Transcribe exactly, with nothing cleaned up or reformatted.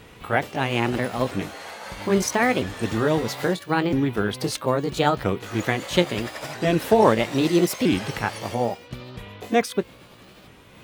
Correct diameter opening. When starting, the drill was first run in reverse to score the gel coat to prevent chipping, then forward at medium speed to cut the hole. Next with